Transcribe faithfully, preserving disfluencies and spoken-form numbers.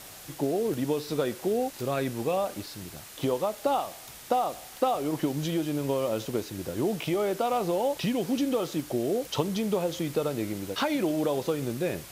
있고 리버스가 있고 드라이브가 있습니다. 기어가 딱, 딱, 딱 이렇게 움직여지는 걸 알 수가 있습니다. 이 기어에 따라서 뒤로 후진도 할 수 있고 전진도 할 수 있다는 얘기입니다. 하이 로우라고 써 있는데